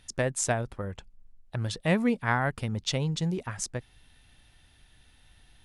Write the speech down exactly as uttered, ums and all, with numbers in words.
sped southward, and with every hour came a change in the aspect